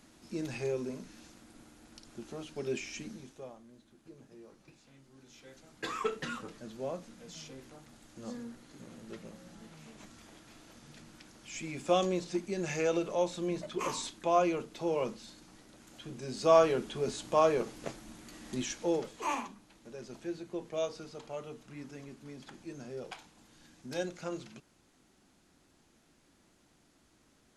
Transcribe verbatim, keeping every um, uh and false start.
inhaling. The first word is she'ifa, means to inhale. Same word as shefa? As what? As shefa? No. no different. She'ifa means to inhale. It also means to aspire towards, to desire, to aspire. Lish'of. But as a physical process, a part of breathing, it means to inhale. Then comes